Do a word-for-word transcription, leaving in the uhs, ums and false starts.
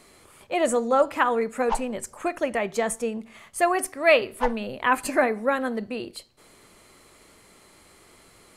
It is a low-calorie protein, it's quickly digesting, so it's great for me after I run on the beach.